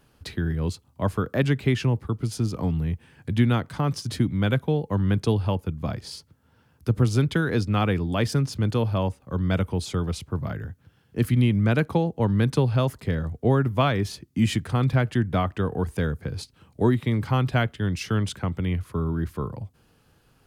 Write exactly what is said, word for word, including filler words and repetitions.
materials are for educational purposes only and do not constitute medical or mental health advice. The presenter is not a licensed mental health or medical service provider. If you need medical or mental health care or advice, you should contact your doctor or therapist, or you can contact your insurance company for a referral.